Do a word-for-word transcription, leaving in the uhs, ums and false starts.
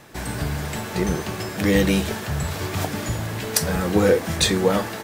Didn't really uh, work too well.